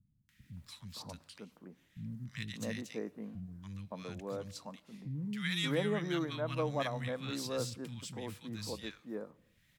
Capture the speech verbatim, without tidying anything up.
constantly meditating on the word constantly. Do any of you remember what our memory verse is supposed to be for this year?